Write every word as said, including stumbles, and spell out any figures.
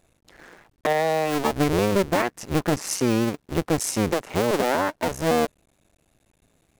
And what we mean with that, you can see, you can see that Hilda as a